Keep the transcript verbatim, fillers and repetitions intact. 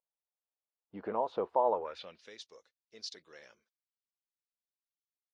You can also follow us on Facebook, Instagram,